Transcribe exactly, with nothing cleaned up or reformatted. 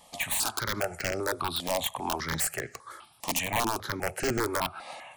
sakramentalnego związku małżeńskiego. Podzielono te motywy na